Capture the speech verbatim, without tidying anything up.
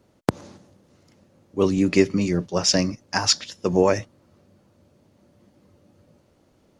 "Will you give me your blessing?" asked the boy.